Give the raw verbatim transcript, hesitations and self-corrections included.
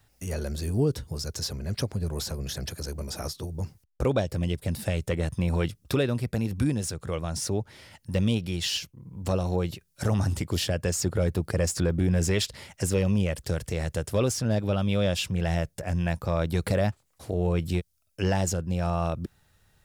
jellemző volt, hozzáteszem, hogy nem csak Magyarországon, és nem csak ezekben a százdókban. Próbáltam egyébként fejtegetni, hogy tulajdonképpen itt bűnözőkről van szó, de mégis valahogy romantikussá tesszük rajtuk keresztül a bűnözést. Ez vajon miért történhetett? Valószínűleg valami olyasmi lehet ennek a gyökere, hogy lázadni a